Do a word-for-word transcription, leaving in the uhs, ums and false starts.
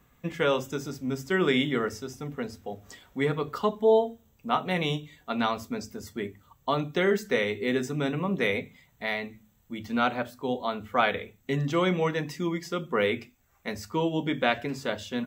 Trails, this is Mister Lee, your assistant principal. We have a couple, not many, announcements this week. On Thursday, it is a minimum day, and we do not have school on Friday. Enjoy more than two weeks of break, and school will be back in session